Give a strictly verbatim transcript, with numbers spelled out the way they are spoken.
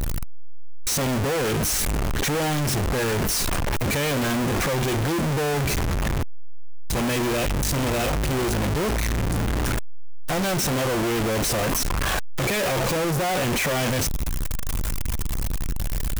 some birds, drawings of birds, okay, and then the Project Gutenberg, so maybe that some of that appears in a book, and then some other weird websites. Okay, I'll close that and try this.